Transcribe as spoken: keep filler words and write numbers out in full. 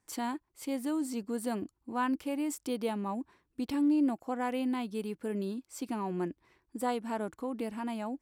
सा सेजौ जिगुजों वानखेड़े स्टेडियामआव बिथांनि नखरारि नायगिरिफोरनि सिगाङावमोन, जाय भारतखौ देरहानायाव